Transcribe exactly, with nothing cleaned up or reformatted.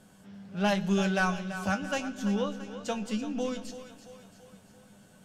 lại vừa làm sáng danh Chúa trong chính môi